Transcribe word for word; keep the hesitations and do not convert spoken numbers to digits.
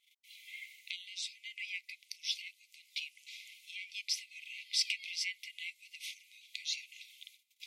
En la zona no hi ha cap curs d'aigua continu, hi ha llets de barrancs que presenten aigua de forma ocasional.